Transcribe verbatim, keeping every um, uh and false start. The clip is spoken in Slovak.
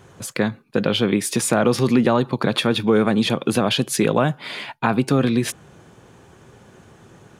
Teda, že vy ste sa rozhodli ďalej pokračovať v bojovaní za vaše ciele a vytvorili